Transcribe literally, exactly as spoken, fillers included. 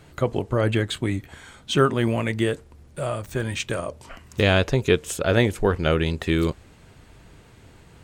a couple of projects we certainly want to get uh, finished up. Yeah, I think it's I think it's worth noting too.